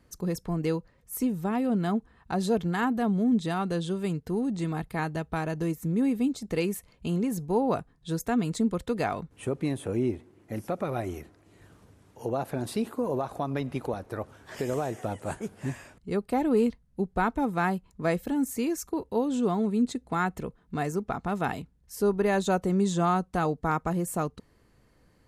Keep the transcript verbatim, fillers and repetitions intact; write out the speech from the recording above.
respondeu se vai ou não à Jornada Mundial da Juventude, marcada para dois mil e vinte e três em Lisboa, justamente em Portugal. Eu penso ir, o Papa vai ir. Ou vai Francisco ou vai Juan vinte e quatro, mas vai o Papa. Eu quero ir, o Papa vai, vai Francisco ou João vinte e quatro, mas o Papa vai. Sobre a J M J, o Papa ressaltou